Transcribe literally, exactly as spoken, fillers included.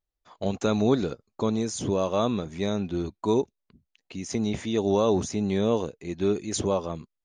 En tamoul, Koneeswaram vient de Ko, qui signifie roi ou seigneur, et de Iswaram.